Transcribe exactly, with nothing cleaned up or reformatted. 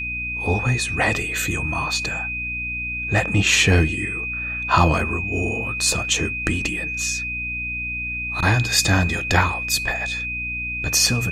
always ready for your master. Let me show you how I reward such obedience. I understand your doubts, pet, but Silver